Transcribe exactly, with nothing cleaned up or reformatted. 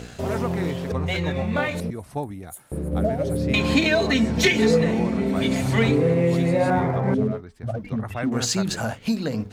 Ahora es lo que se conoce como osteofobia, al menos así. Vamos a hablar de este asunto. Rafael, receives her healing